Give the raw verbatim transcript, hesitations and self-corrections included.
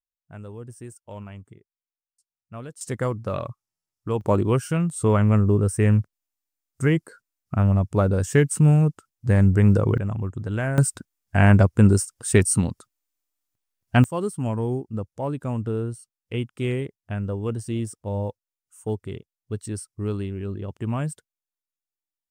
and the vertex is R nine K. Now let's check out the low poly version. So I'm going to do the same trick. I'm going to apply the shade smooth, then bring the weight and normal to the last and up in this shade smooth. And for this model, the poly count is eight K and the vertices are four K, which is really, really optimized.